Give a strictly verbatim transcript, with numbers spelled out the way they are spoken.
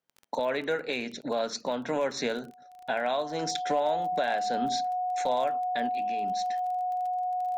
Corridor H was controversial, arousing strong passions for and against.